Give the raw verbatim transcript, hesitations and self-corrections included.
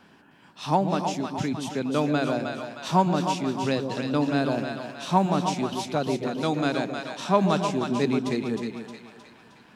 How much you preached, and no matter how much you've read, and no matter how much you've studied, and no matter how much you've meditated,